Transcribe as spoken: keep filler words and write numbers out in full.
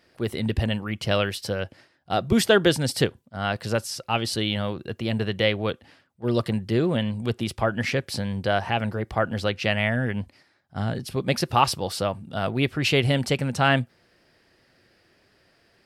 with independent retailers to uh, boost their business too, because uh, that's obviously, you know, at the end of the day, what we're looking to do. And with these partnerships and uh, having great partners like Jenn-Air, and uh, it's what makes it possible. So uh, we appreciate him taking the time.